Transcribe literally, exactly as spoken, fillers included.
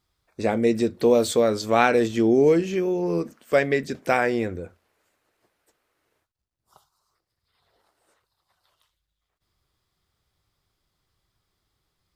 Já meditou as suas varas de hoje ou vai meditar ainda?